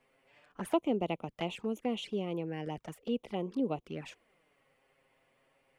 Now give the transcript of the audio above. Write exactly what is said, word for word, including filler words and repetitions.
A szakemberek a testmozgás hiánya mellett az étrend nyugatias